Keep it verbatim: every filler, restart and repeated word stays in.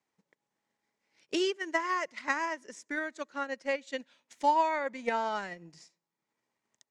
Even that has a spiritual connotation far beyond